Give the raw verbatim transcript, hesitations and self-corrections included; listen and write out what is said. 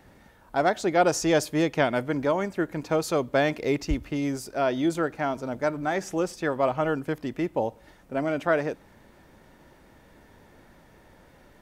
I've actually got a C S V account. I've been going through Contoso Bank A T P's uh, user accounts, and I've got a nice list here of about one hundred fifty people that I'm going to try to hit.